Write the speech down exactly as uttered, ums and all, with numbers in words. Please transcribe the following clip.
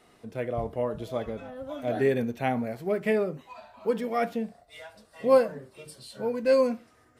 and take it all apart just like I, I did in the time lapse. What, Caleb? What you watching? What? What we doing?